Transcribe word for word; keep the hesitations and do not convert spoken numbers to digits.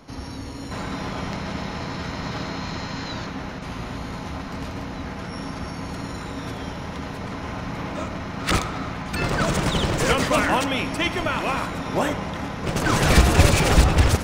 On me! Take him out! Wow. What?